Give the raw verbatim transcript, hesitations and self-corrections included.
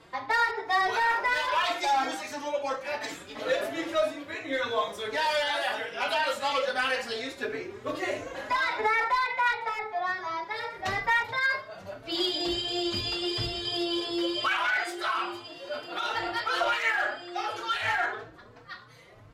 Why is the music's a little more peppy? It's because you've been here long, so... Yeah, yeah, yeah. I'm not as melodramatic as I used to be. Okay. My heart stopped! I'm clear! I'm clear!